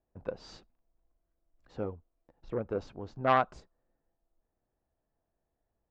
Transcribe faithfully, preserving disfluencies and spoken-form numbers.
Cerinthus. So Cerinthus was not